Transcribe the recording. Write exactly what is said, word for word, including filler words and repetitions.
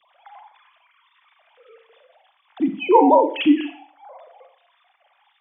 Ты чего молчишь?